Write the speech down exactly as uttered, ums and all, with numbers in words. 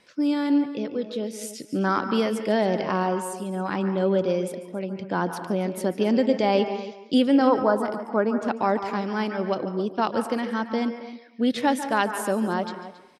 plan, it would just not be as good as, you know, I know it is according to God's plan. So at the end of the day, even though it wasn't according to our timeline or what we thought was going to happen, we trust God so much